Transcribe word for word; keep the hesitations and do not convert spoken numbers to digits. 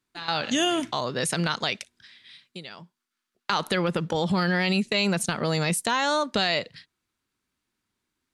about yeah. all of this. I'm not like, you know, out there with a bullhorn or anything. That's not really my style, but